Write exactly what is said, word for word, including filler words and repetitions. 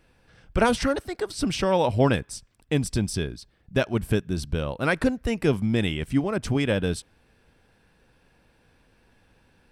But I was trying to think of some Charlotte Hornets instances that would fit this bill, and I couldn't think of many. If you want to tweet at us,